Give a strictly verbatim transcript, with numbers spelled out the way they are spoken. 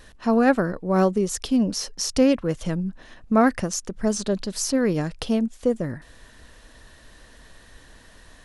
However, while these kings stayed with him, Marcus, the president of Syria, came thither.